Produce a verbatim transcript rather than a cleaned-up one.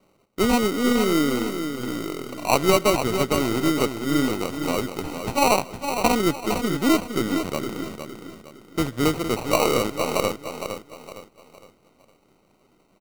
왜냐면 이 아비아다 제사장 요동과 죽는다가 나있어 하나님의 뜻을 물었을 때 그래서 그랬을 때